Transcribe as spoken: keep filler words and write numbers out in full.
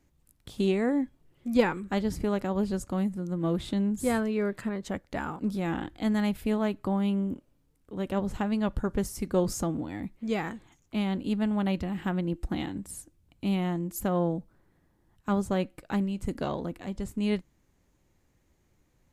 here. Yeah. I just feel like I was just going through the motions. Yeah, like you were kind of checked out. Yeah. And then I feel like going, like I was having a purpose to go somewhere. Yeah. And even when I didn't have any plans. And so I was like, I need to go. Like I just needed.